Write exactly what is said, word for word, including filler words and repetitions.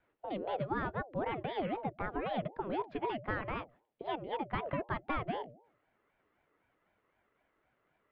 நீ மெதுவாக புரண்டு எழுந்து தவளை எடுக்கும் முயற்சிகளை காண என் இரு கண்கள் பத்தாது.